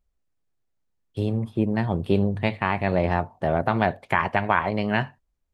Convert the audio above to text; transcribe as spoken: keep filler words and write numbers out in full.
กินกินนะผมกินคล้ายๆกันเลยครับแต่ว่าต้องแบบกะจังหวะนิดนึงนะ